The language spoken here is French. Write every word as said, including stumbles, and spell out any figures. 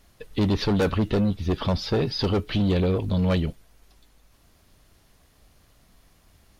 et les soldats britanniques et français se replient alors dans Noyon.